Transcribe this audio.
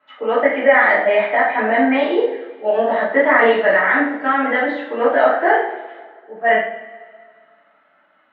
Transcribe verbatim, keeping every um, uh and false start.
شوكولاته كده سيحتها في حمام مائي وقمت حطيتها عليه، فدعمت الطعم ده بالشوكولاته اكتر وفردت.